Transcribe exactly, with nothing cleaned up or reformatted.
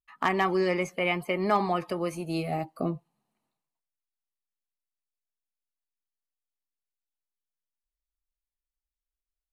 hanno avuto delle esperienze non molto positive, ecco.